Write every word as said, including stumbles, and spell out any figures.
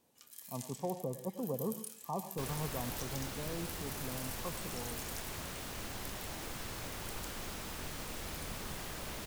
Um, so Paul says, if a widow has children or grandchildren, they should learn, first of all,